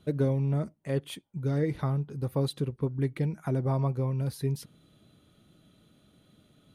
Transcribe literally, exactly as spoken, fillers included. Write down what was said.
Governor H. Guy Hunt, the first Republican Alabama governor since